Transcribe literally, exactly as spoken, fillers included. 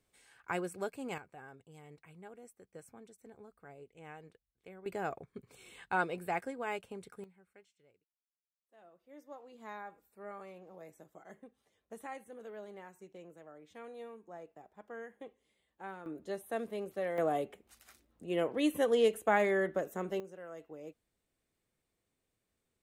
I was looking at them and I noticed that this one just didn't look right. And there we go. Um, exactly why I came to clean her fridge today. So here's what we have throwing away so far. Besides some of the really nasty things I've already shown you, like that pepper, um, just some things that are like, you know, recently expired, but some things that are like way